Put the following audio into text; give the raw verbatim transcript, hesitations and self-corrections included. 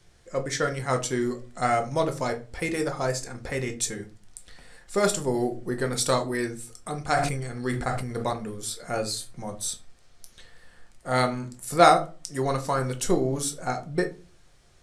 I'll be showing you how to uh, modify Payday the Heist and Payday two. First of all, we're going to start with unpacking and repacking the bundles as mods. Um, for that, you want to find the tools at bit